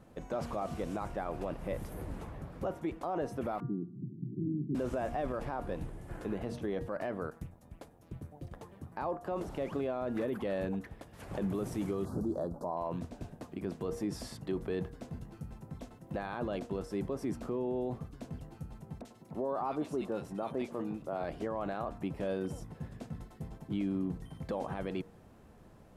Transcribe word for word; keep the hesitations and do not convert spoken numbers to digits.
if Dusclops get knocked out in one hit. Let's be honest about it. Does that ever happen in the history of forever? Out comes Kecleon yet again, and Blissey goes for the Egg Bomb because Blissey's stupid. Nah, I like Blissey. Blissey's cool. Roar obviously does nothing from uh, here on out because you don't have any